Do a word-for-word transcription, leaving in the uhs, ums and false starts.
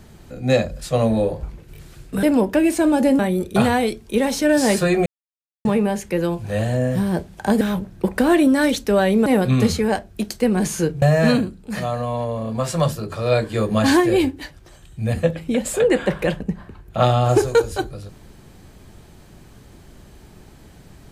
ね、その後でもおかげさまでいないいらっしゃらないと思いますけど、ね、ああお変わりない人は今、ね、私は生きてます、ね、うん、あのますます輝きを増して、はい、ね、休んでたからね。ああ、そうかそうかそうか。